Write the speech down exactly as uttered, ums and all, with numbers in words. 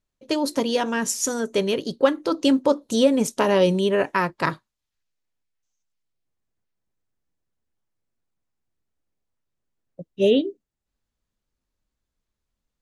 te gustaría más eh, tener y cuánto tiempo tienes para venir acá? Ok.